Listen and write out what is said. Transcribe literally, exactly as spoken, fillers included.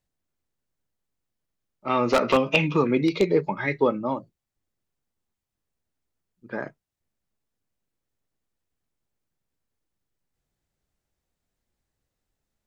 Ờ, dạ vâng, em vừa mới đi cách đây khoảng hai tuần thôi. Dạ.